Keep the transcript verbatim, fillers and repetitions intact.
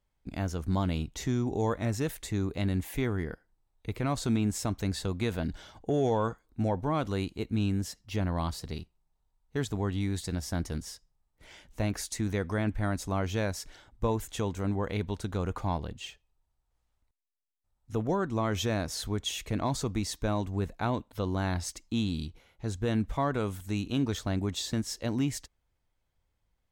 as of money, to or as if to an inferior. It can also mean something so given, or, more broadly, it means generosity. Here's the word used in a sentence. Thanks to their grandparents' largesse, both children were able to go to college. The word largesse, which can also be spelled without the last E, has been part of the English language since at least